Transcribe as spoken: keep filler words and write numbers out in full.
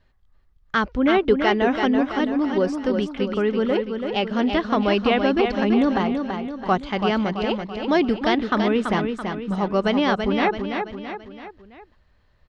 আপোনাৰ দোকানৰ সন্মুখত মোক বস্তু বিক্ৰী কৰিবলৈ এঘণ্টা সময় দিয়াৰ বাবে ধন্যবাদ। কথা দিয়া মতে মই দোকান সামৰি যাম। ভগৱানে আপোনাৰ